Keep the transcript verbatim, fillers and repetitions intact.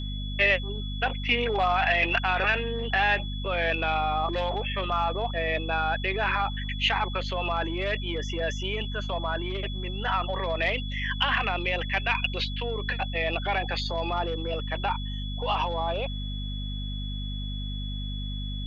dabtii waa aran aad loogu xumaado dhigaha shacabka Soomaaliyeed iyo siyaasiyiinta Soomaaliyeed midna aan u roonayn ahna meel ka dhac dastuurka qaranka Soomaaliya meel ka dhac ku ah waaye